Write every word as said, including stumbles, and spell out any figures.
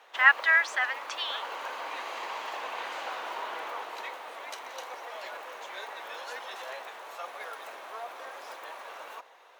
Chapter seventeen.